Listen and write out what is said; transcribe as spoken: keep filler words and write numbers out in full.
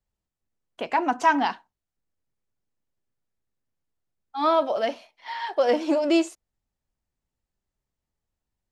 Kẻ cắp mặt trăng à? Ờ, bộ đấy bộ đấy mình cũng đi.